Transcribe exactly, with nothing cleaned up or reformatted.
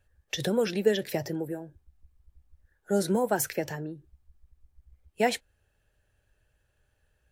Czy to możliwe, że kwiaty mówią? Rozmowa z kwiatami. Jaś